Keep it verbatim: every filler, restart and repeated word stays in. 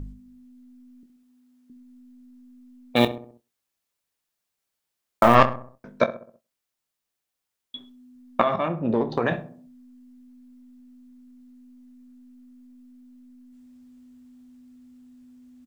हाँ त- हाँ हाँ दो थोड़े।